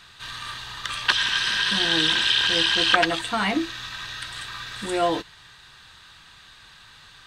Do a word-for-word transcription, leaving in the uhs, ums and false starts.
And if we've got enough time, we'll